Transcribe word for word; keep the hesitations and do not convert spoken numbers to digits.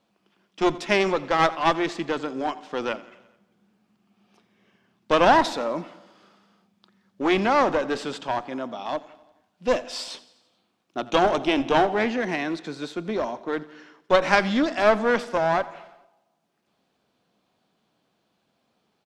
to obtain what God obviously doesn't want for them. But also, we know that this is talking about this. Now, don't, again, don't raise your hands because this would be awkward, but have you ever thought,